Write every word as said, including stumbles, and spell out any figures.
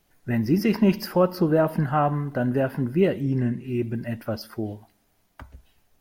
Wenn Sie sich nichts vorzuwerfen haben, dann werfen wir Ihnen eben etwas vor.